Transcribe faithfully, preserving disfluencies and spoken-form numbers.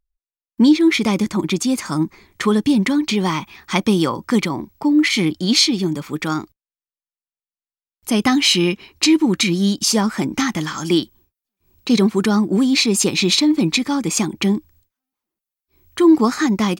弥生时代的统治阶层除了便装之外，还备有各种公事仪式用的服装。在当时，织布制衣需要很大的劳力，这种服装无疑是显示身份之高的象征。中国汉代